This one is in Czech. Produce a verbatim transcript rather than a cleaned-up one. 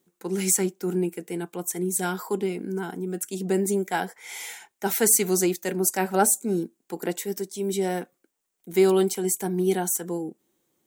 podlejzají turnikety na placený záchody na německých benzínkách, kafe si vozejí v termoskách vlastní. Pokračuje to tím, že violončelista Míra sebou